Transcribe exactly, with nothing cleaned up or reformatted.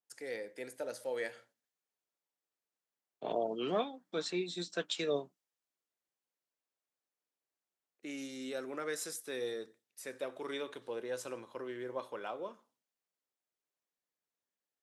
que tienes talasfobia. Oh, no, pues sí, sí está chido. ¿Y alguna vez este se te ha ocurrido que podrías a lo mejor vivir bajo el agua?